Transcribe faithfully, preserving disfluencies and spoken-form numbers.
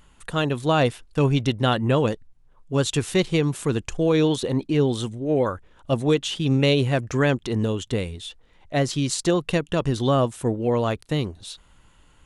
kind of life, though he did not know it, was to fit him for the toils and ills of war, of which he may have dreamt in those days, as he still kept up his love for warlike things.